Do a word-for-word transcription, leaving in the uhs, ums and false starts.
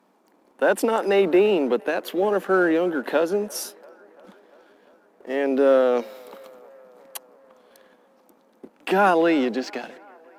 That's not Nadine, but that's one of her younger cousins. And uh, golly, you just got to